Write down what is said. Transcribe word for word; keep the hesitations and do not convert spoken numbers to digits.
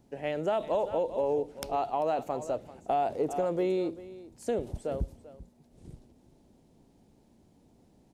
Hands up, oh, oh, oh, uh, all that fun stuff. Uh, it's gonna be soon, so.